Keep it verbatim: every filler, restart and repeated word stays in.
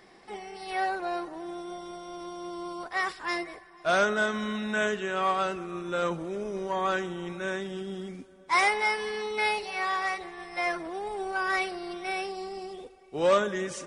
يره أحد ألم نجعل له عينين ألم نجعل له عينين ولسانا